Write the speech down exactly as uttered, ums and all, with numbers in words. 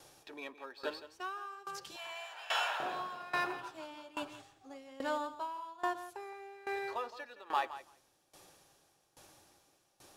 to me in person. Soft kitty, warm kitty, little ball of fur. Closer to the mic.